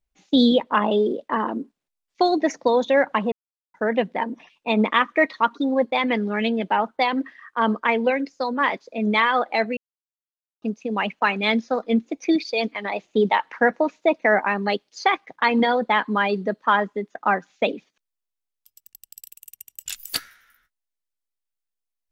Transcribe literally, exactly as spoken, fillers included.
see, I, um, full disclosure, I had heard of them. And after talking with them and learning about them, um, I learned so much. And now every into my financial institution and I see that purple sticker, I'm like, check, I know that my deposits are safe.